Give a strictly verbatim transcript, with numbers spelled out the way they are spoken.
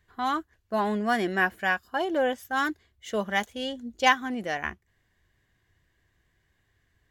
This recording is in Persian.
ها با عنوان مفرق های لرستان شهرتی جهانی دارند.